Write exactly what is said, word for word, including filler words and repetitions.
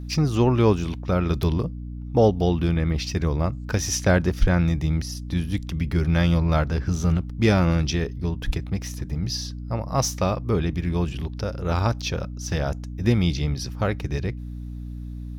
İçin zorlu yolculuklarla dolu, bol bol dönemeçleri olan, kasislerde frenlediğimiz, düzlük gibi görünen yollarda hızlanıp bir an önce yolu tüketmek istediğimiz ama asla böyle bir yolculukta rahatça seyahat edemeyeceğimizi fark ederek